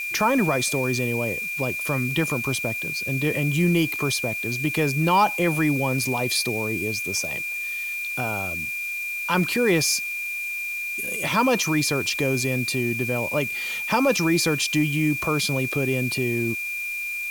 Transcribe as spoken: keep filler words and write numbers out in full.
trying to write stories anyway, like from different perspectives and di- and unique perspectives, because not everyone's life story is the same. Um, I'm curious, how much research goes into develop, like how much research do you personally put into